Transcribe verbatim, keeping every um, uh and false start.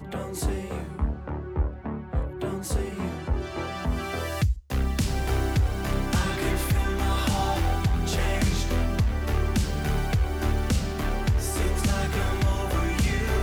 Don't see you, don't see you. I can feel my heart change. Seems like I'm over you.